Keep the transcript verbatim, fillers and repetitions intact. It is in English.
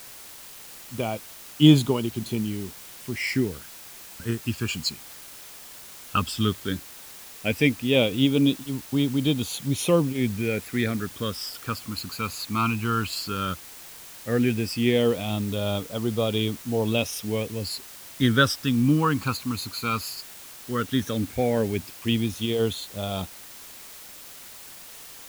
that is going to continue for sure. E- efficiency. Absolutely. I think, yeah, even we, we did this, we surveyed uh, three hundred plus customer success managers uh, earlier this year, and uh, everybody more or less were, was investing more in customer success, or at least on par with previous years. Uh,